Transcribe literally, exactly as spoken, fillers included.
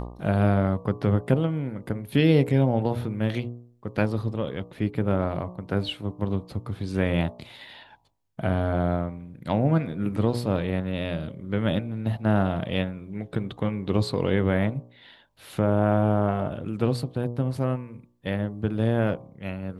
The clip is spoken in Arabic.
آه كنت بتكلم، كان في كده موضوع في دماغي، كنت عايز اخد رأيك فيه كده، او كنت عايز اشوفك برضو بتفكر فيه ازاي يعني. آه عموما الدراسة يعني، بما ان ان احنا يعني ممكن تكون دراسة قريبة يعني. فالدراسة بتاعتنا مثلا يعني باللي هي يعني